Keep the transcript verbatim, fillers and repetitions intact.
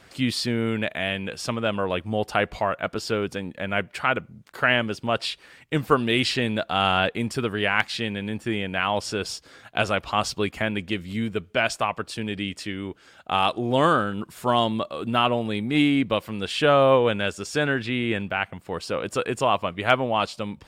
you soon, and some of them are like multi-part episodes, and and I try to cram as much information uh into the reaction and into the analysis as I possibly can to give you the best opportunity to uh learn from not only me but from the show and as the synergy and back and forth. So it's a, it's a lot of fun. If you haven't watched them,